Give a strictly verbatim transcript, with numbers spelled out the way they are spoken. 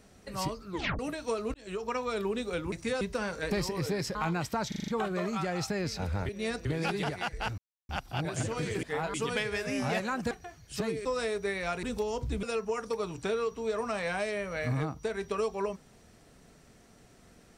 No, lo único, el único, yo creo que el único, el único. Este es, es ah. Anastasio Bebedilla, este es Ajá. Bebedilla. Soy, soy Bebedilla. Adelante. Soy sí. de, de Arínico Óptimo del puerto que ustedes lo tuvieron allá en, en el territorio de Colombia.